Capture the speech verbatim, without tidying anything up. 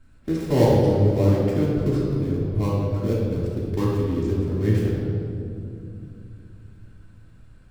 This falls on the body too implicitly upon the commitments to Portuguese information.